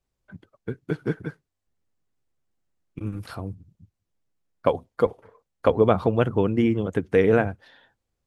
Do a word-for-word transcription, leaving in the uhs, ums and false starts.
Ừ, không, cậu cậu cậu cứ bảo không mất vốn đi nhưng mà thực tế là